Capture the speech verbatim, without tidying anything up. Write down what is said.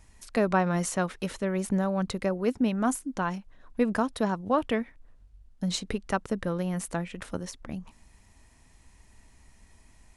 Go by myself if there is no one to go with me, mustn't I? We've got to have water. And she picked up the billy and started for the spring.